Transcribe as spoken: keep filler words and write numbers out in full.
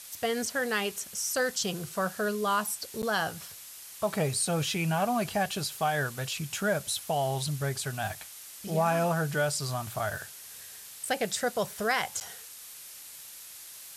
spends her nights searching for her lost love. Okay, so she not only catches fire, but she trips, falls, and breaks her neck yeah. while her dress is on fire. It's like a triple threat.